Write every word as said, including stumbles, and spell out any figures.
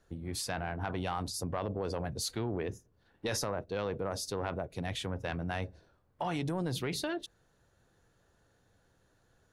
youth centre and have a yarn to some brother boys I went to school with. Yes, I left early, but I still have that connection with them. And they, oh, you're doing this research?